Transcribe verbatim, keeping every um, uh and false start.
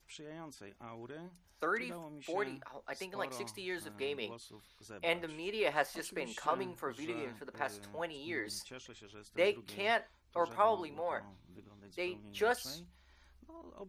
sprzyjającej aury. thirty, forty, I think like sixty years of gaming, and the media has just been coming for video games for the past twenty years. They can't, or probably more, they just